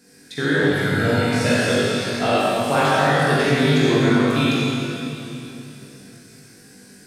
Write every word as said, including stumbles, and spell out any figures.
material, if you're building sets of, of flashcards that you need to remember keys.